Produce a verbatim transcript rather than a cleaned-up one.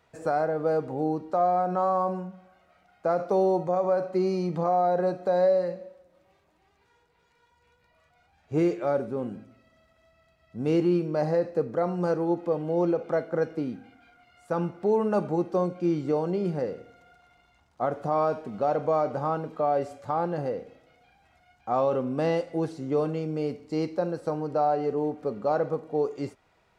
सर्वभूतानां ततो भवति भारत। हे अर्जुन, मेरी महत ब्रह्म रूप मूल प्रकृति संपूर्ण भूतों की योनि है, अर्थात गर्भाधान का स्थान है, और मैं उस योनि में चेतन समुदाय रूप गर्भ को